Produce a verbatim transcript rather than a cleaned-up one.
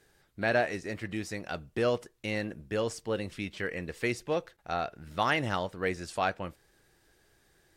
Meta is introducing a built-in bill splitting feature into Facebook. Uh, Vine Health raises five point